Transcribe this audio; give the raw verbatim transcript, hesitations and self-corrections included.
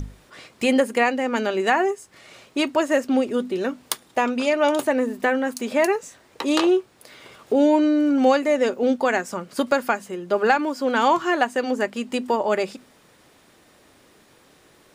tiendas grandes de manualidades. Y pues es muy útil, ¿no? También vamos a necesitar unas tijeras y un molde de un corazón. Súper fácil. Doblamos una hoja, la hacemos aquí tipo orejita.